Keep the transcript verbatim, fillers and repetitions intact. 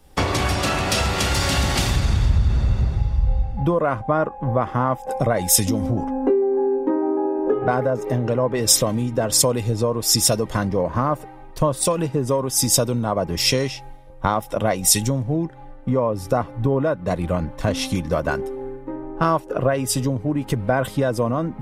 دو رهبر و هفت رئیس جمهور. بعد از انقلاب اسلامی در سال هزار و سیصد و پنجاه و هفت تا سال هزار و سیصد و نود و شش هفت رئیس جمهور، یازده دولت در ایران تشکیل دادند. هفت رئیس جمهوری که برخی از آنان